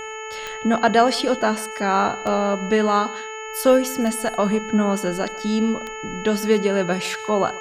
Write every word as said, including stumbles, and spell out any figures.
No a další otázka uh, byla, co jsme se o hypnóze zatím dozvěděli ve škole.